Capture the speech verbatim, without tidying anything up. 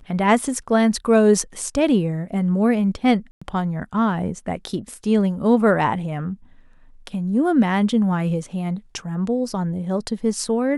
And as his glance grows steadier and more intent upon your eyes that keep stealing over at him, can you imagine why his hand trembles on the hilt of his sword?